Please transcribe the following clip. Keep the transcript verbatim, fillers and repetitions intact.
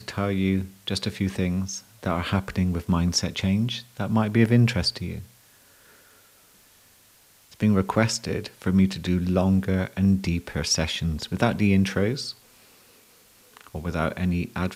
tell you just a few things that are happening with mindset change that might be of interest to you. It's been requested for me to do longer and deeper sessions without the intros or without any adverts.